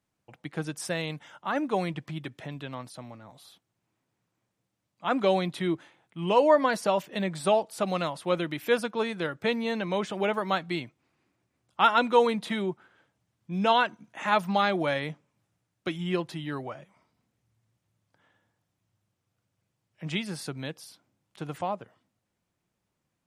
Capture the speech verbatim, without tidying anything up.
because it's saying, I'm going to be dependent on someone else. I'm going to lower myself and exalt someone else, whether it be physically, their opinion, emotional, whatever it might be. I, I'm going to not have my way, but yield to your way. And Jesus submits to the Father.